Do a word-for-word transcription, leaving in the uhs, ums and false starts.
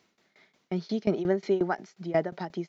and he can even say what's the other party's